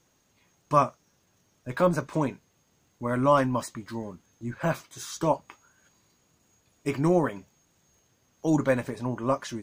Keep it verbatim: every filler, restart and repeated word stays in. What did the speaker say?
But there comes a point where a line must be drawn. You have to stop ignoring all the benefits and all the luxuries